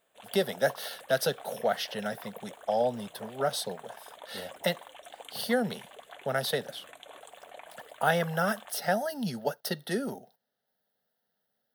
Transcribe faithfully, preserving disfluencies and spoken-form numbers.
giving? That that's a question I think we all need to wrestle with. Yeah. And hear me when I say this. I am not telling you what to do.